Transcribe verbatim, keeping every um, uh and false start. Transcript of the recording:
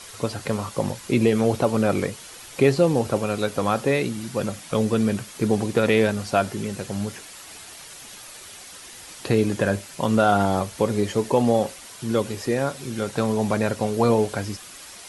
cosas que más como. Y le me gusta ponerle queso, me gusta ponerle tomate y bueno, algún condimento, tipo un poquito de orégano, sal, pimienta, como mucho. Sí, literal. Onda, porque yo como lo que sea y lo tengo que acompañar con huevo casi